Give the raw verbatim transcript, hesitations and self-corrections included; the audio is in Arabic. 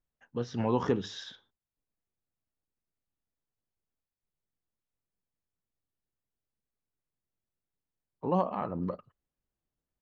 بس الموضوع خلص. الله اعلم بقى.